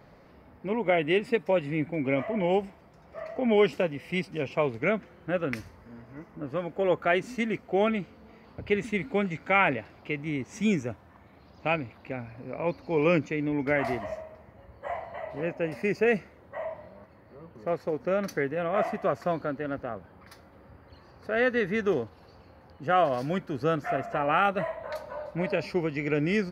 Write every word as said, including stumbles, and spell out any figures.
No lugar dele você pode vir com grampo novo. Como hoje está difícil de achar os grampos, né, Danilo? Uhum. Nós vamos colocar aí silicone, aquele silicone de calha, que é de cinza, sabe? Que é autocolante aí no lugar deles. Beleza? Tá difícil aí? Só soltando, perdendo. Olha a situação que a antena tava. Isso aí é devido já ó, há muitos anos está instalada, muita chuva de granizo.